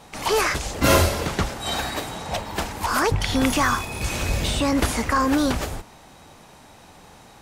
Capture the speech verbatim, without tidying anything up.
听着，宣词告命。